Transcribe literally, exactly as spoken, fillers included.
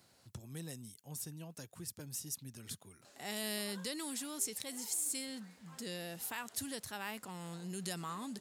Pour Mélanie, enseignante à Quispamsis Middle School. Euh, de nos jours, c'est très difficile de faire tout le travail qu'on nous demande.